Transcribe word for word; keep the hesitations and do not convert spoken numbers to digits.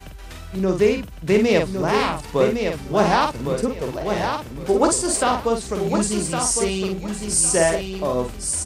You know, they they may have laughed, but they may have what happened? We took the laugh. What happened? But what's to stop us from using the same set of